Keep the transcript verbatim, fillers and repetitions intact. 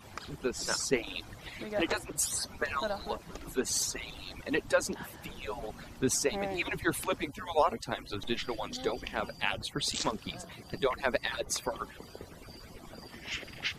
the same. It doesn't smell the same, and it doesn't feel the same. And even if you're flipping through, a lot of times those digital ones don't have ads for sea monkeys, and don't have ads for